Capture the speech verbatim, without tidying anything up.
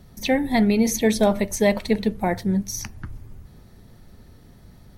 and Ministers of Executive Departments.